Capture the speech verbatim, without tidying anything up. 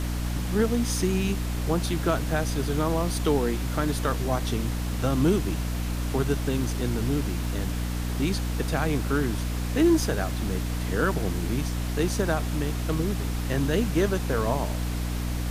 really see, once you've gotten past, because there's not a lot of story, you kind of start watching the movie for the things in the movie. And these Italian crews, they didn't set out to make terrible movies. They set out to make a movie, and they give it their all.